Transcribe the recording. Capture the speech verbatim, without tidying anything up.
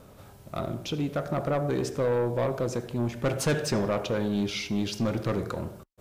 Czyli tak naprawdę jest to walka z jakąś percepcją raczej niż, niż z merytoryką.